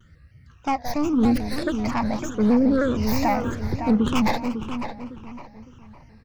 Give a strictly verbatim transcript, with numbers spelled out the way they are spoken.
That same year, King Comics released its start and became